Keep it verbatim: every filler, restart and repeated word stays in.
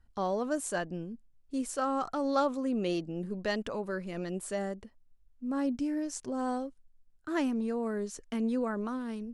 All of a sudden, he saw a lovely maiden who bent over him and said, "My dearest love, I am yours and you are mine.